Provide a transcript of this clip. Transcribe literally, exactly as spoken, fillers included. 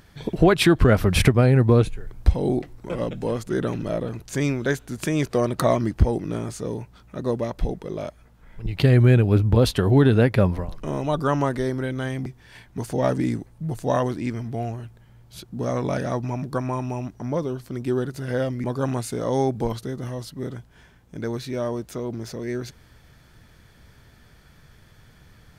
What's your preference, Tremaine or Buster? Pope, uh, Buster, it don't matter. Team, that's the team starting to call me Pope now, so I go by Pope a lot. When you came in, it was Buster. Where did that come from? Uh, my grandma gave me that name before I be before I was even born. But I was like, I, my grandma, my, my mother was finna get ready to have me. My grandma said, "Oh, Buster at the hospital," and that's what she always told me. So ever.